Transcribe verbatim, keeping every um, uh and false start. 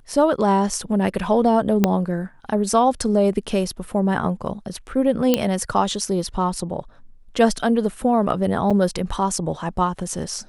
So at last, when I could hold out no longer, I resolved to lay the case before my uncle as prudently and as cautiously as possible, just under the form of an almost impossible hypothesis.